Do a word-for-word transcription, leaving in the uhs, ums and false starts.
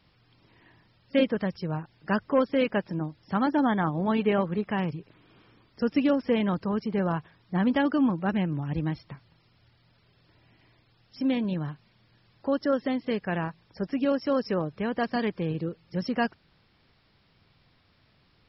生徒たちは学校生活のさまざまな思い出を振り返り、卒業生の当時では涙ぐむ場面もありました。紙面には、校長先生から卒業証書を手渡されている女子学